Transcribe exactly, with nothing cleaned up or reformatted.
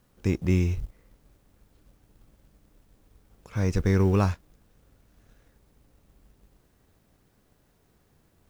ติดีใครจะไปรู้ล่ะ